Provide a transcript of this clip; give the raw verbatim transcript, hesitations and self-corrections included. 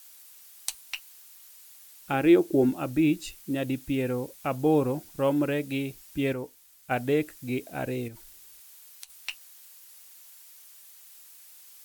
Ariyo kuom abich nyadi piero aboro romre gi piero adek gi ariyo.